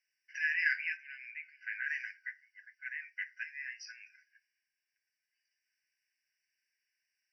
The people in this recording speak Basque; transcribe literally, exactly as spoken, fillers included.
Bere abiadura handiko trenaren aurkako borrokaren partaidea izan da.